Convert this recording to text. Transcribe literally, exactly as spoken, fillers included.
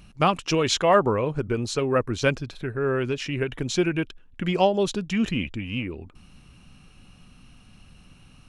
Mountjoy Scarborough had been so represented to her that she had considered it to be almost a duty to yield.